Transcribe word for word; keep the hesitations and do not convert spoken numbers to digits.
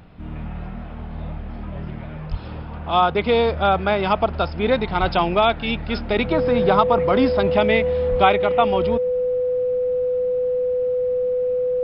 देखिए, मैं यहाँ पर तस्वीरें दिखाना चाहूँगा कि किस तरीके से यहाँ पर बड़ी संख्या में कार्यकर्ता मौजूद